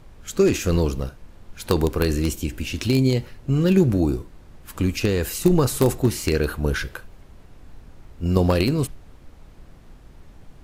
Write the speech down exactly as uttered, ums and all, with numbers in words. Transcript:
Что еще нужно, чтобы произвести впечатление на любую, включая всю массовку серых мышек? Но Марину